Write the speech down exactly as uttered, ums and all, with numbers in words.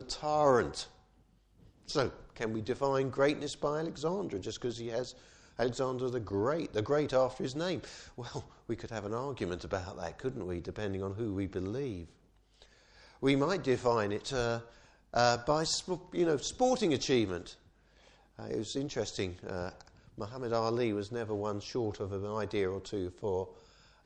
a tyrant. So, can we define greatness by Alexander just because he has Alexander the Great, the Great after his name? Well, we could have an argument about that, couldn't we, depending on who we believe. We might define it uh, uh, by, you know, sporting achievement. Uh, it was interesting. Uh, Muhammad Ali was never one short of an idea or two for